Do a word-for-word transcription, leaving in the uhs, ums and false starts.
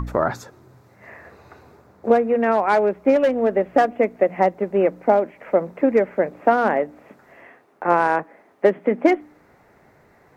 for us? Well, you know, I was dealing with a subject that had to be approached from two different sides. Uh, the statistics